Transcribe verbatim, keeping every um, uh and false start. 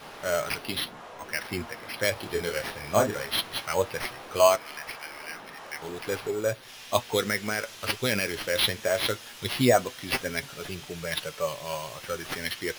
az a kis, akár szintek is fel tudja növeszteni nagyra, és, és már ott lesz egy Clark, ott lesz belőle, akkor meg már azok olyan erős versenytársak, hogy hiába küzdenek az inkumbens, tehát a, a, a tradicionális piac